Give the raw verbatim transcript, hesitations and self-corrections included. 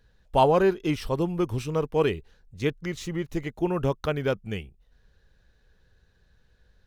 পাওয়ারের এই সদম্ভ ঘোষণার পরে জেটলির শিবির থেকে কোনও ঢক্কানিনাদ নেই